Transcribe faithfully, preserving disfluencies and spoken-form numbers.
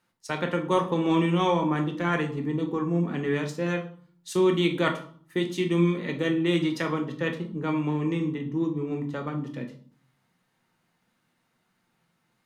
Sakata gorko mawninowo manditare jibinigol mum anniversaire soodi gato fecci ɗum e galleji capanɗe tati ngam mawninde duuɓi mum capanɗe tati.